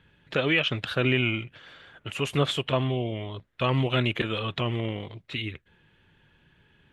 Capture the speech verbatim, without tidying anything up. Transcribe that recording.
قوي عشان تخلي ال- الصوص نفسه طعمه طعمه غني كده، او طعمه تقيل.